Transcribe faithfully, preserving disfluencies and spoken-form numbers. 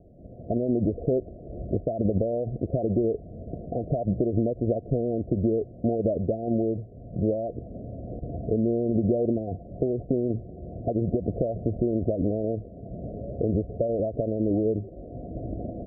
and then we just hook the side of the ball and try to get it on top of it as much as I can to get more of that downward drop. And then we go to my four seam. I just get across the seams like normal and just throw it like I normally would.